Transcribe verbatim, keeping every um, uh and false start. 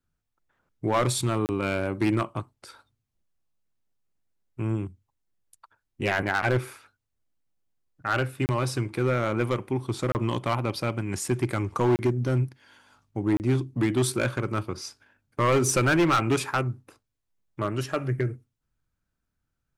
وارسنال آه، بينقط. امم يعني عارف عارف في مواسم كده ليفربول خسرها بنقطة واحدة بسبب ان السيتي كان قوي جدا وبيدوس بيدوس لاخر نفس. هو السنة دي ما عندوش حد ما عندوش حد كده.